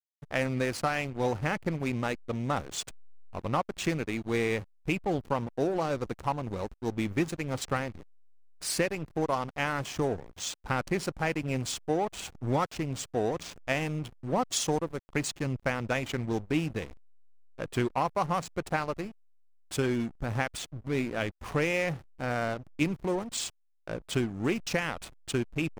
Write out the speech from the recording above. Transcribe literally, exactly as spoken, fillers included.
and they're saying, well, how can we make the most of an opportunity where people from all over the Commonwealth will be visiting Australia, setting foot on our shores, participating in sports, watching sports, and what sort of a Christian foundation will be there uh, to offer hospitality, to perhaps be a prayer uh, influence, uh, to reach out to people